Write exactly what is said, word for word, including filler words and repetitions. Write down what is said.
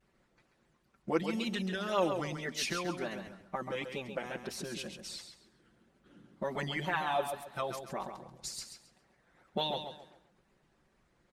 What do you need to know when your children are making bad decisions? Or when you have health problems? Well,